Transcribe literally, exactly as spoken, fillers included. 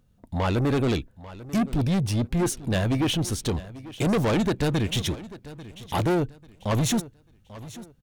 മലനിരകളിൽ ഈ പുതിയ G P S navigation system എന്നെ വഴി തെറ്റാതെ രക്ഷിച്ചു. അത് അവിശ്വസ്